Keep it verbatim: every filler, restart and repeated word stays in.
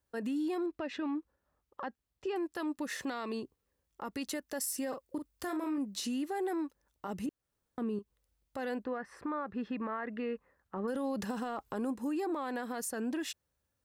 मदीयं पशुम् अत्यन्तं पुष्णामि, अपि च तस्य उत्तमं जीवनम् अभिलषामि, परन्तु अस्माभिः मार्गे अवरोधः अनुभूयमानः सन्दृश्यते।